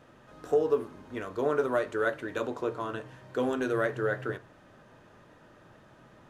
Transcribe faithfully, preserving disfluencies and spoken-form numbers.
pull the, you know, go into the right directory, double click on it, go into the right directory.